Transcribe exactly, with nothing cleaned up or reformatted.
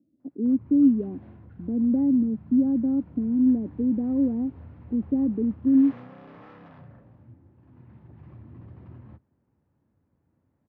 एह् स्हेई ऐ। बंदा नोकिया दा फोन लैते दा होऐ कुसै बिल्कुल